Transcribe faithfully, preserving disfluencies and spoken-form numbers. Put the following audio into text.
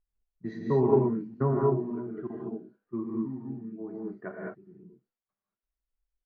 The story no longer told through human voices captivated me.